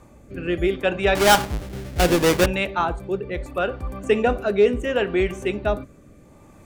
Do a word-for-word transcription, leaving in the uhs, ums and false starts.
Reveal कर दिया गया। अजय देवगन ने आज खुद एक्स पर सिंघम अगेन से रणवीर सिंह का